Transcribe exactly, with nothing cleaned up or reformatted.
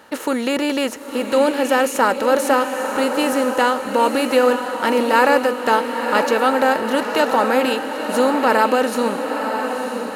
फुडली रिलीज ही दोन हजार सात वर्सा प्रीती जिंता, बॉबी देओल आनी लारा दत्ता हांचे वांगडा नृत्य कॉमेडी झूम बराबर झूम.